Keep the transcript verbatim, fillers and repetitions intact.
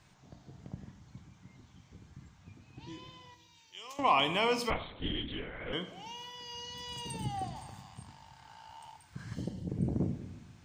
You alright? Noah's rescued you.